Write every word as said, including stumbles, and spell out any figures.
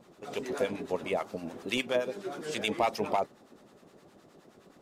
că putem vorbi acum liber și din patru în patru